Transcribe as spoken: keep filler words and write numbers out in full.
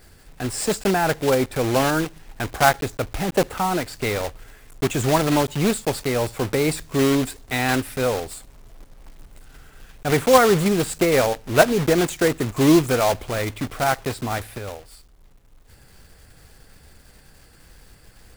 and systematic way to learn and practice the pentatonic scale, which is one of the most useful scales for bass, grooves, and fills. Now before I review the scale, let me demonstrate the groove that I'll play to practice my fills.